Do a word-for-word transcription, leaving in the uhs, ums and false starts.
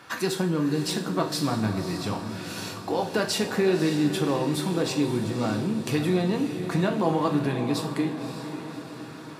크게 설명된 체크박스 만나게 되죠. 꼭 다 체크해야 될 일처럼 성가시게 굴지만 개중에는 그냥 넘어가도 되는 게 섞여 있다.